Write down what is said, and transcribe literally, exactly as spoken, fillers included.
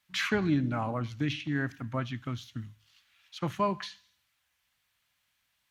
trillion dollars this year if the budget goes through. So, folks,